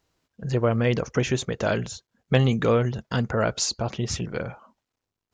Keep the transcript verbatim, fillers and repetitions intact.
They were made of precious metals, mainly gold and perhaps partly silver.